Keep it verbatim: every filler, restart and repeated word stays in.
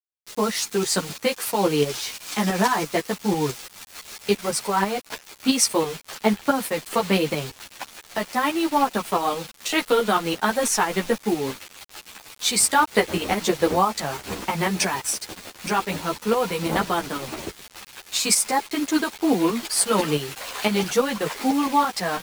pushed through some thick foliage, and arrived at the pool. It was quiet, peaceful, and perfect for bathing. A tiny waterfall trickled on the other side of the pool. She stopped at the edge of the water and undressed, dropping her clothing in a bundle. She stepped into the pool slowly and enjoyed the cool water